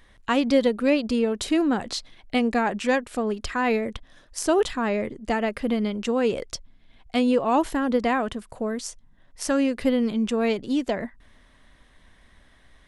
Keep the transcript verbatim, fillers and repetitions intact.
I did a great deal too much and got dreadfully tired, so tired that I couldn't enjoy it. And you all found it out, of course, so you couldn't enjoy it either.